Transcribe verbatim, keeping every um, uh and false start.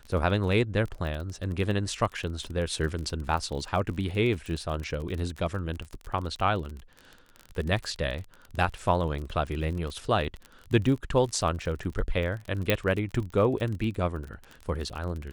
So having laid their plans and given instructions to their servants and vassals how to behave to Sancho in his government of the promised island, the next day, that following Clavileño's flight, the Duke told Sancho to prepare and get ready to go and be governor, for his islanders